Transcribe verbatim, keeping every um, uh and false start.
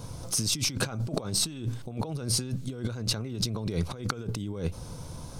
仔细去看，不管是我们工程师有一个很强力的进攻点，辉哥的低位。